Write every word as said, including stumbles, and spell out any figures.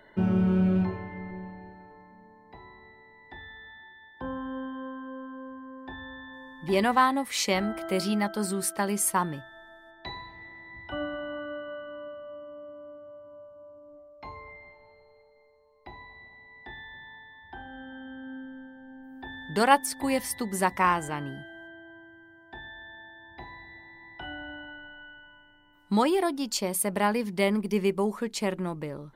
Věnováno všem, kteří na to zůstali sami. Do Racku je vstup zakázaný. Moji rodiče se brali v den, kdy vybouchl Černobyl.